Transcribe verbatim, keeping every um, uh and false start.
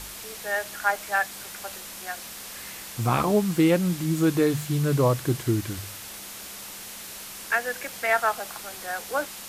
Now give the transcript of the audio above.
diese Treibjagd zu protestieren. Warum werden diese Delfine dort getötet? Also es gibt mehrere Gründe. Ursprünglich